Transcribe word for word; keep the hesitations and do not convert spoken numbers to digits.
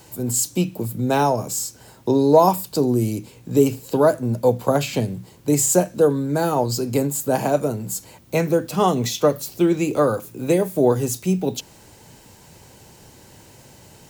and speak with malice. Loftily they threaten oppression. They set their mouths against the heavens, and their tongue struts through the earth. Therefore his people